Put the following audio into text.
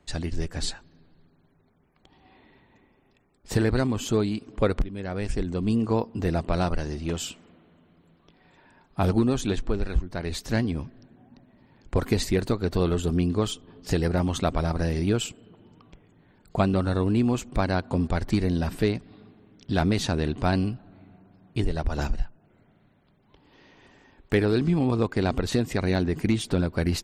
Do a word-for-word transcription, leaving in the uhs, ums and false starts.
salir de casa. Celebramos hoy por primera vez el Domingo de la Palabra de Dios. A algunos les puede resultar extraño, porque es cierto que todos los domingos celebramos la Palabra de Dios. Cuando nos reunimos para compartir en la fe la mesa del pan y de la palabra. Pero del mismo modo que la presencia real de Cristo en la Eucaristía